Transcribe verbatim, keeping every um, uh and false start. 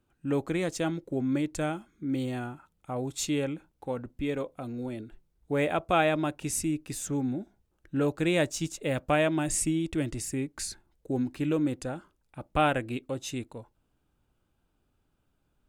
Lokri acham kuom mita mia auchiel kod piero ang'wen. We apaya ma Kisii Kisumu. Lokri achich e apaya ma C twenty six kuom kilomita apar gi ochiko.